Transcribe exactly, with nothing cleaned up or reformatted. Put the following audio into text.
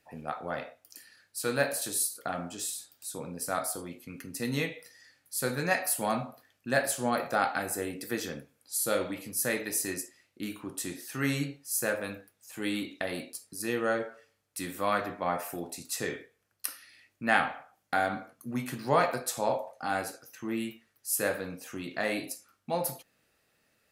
in that way. So let's just, um, just sorting this out so we can continue. So the next one, let's write that as a division. So we can say this is equal to three seven three eight zero divided by forty-two. Now, um, we could write the top as three seven three eight multiplied